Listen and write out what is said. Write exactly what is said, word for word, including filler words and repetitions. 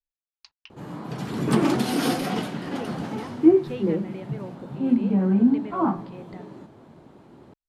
Kĩa igana rĩa mĩrongo ĩrĩ nĩ mĩrongo kenda.